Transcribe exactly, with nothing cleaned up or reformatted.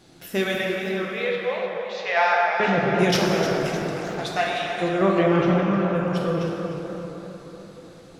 C beneficio riesgo sea beneficioso. Hasta ahí yo creo que más o menos lo hemos todos.